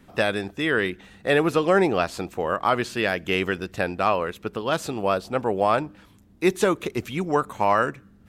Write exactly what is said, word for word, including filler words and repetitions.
that in theory. And it was a learning lesson for her. Obviously, I gave her the ten dollars. But the lesson was, number one, it's okay. If you work hard,